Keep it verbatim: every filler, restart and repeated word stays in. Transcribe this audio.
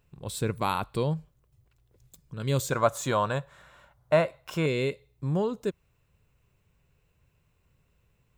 osservato, una mia osservazione, è che molte